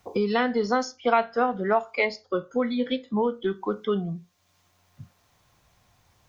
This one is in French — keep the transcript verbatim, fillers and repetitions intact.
est l'un des inspirateurs de l'Orchestre Polyrythmo de Cotonou.